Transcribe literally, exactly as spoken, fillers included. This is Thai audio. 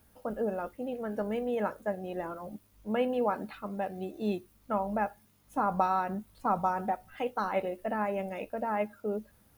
คนอื่นแล้วพี่นิกมันจะไม่มีหลังจากนี้แล้วน้องไม่มีวันทำแบบนี้อีกน้องแบบสาบานสาบานแบบให้ตายเลยก็ได้ยังไงก็ได้คือ